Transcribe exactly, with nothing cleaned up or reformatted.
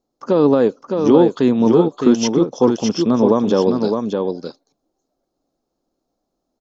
ылайык жол кыймылы көчкү коркунучунан улам жабылды.